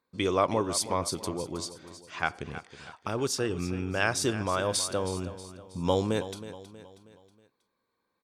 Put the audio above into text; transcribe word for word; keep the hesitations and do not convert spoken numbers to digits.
be a lot more responsive to what was happening. I would say a massive milestone moment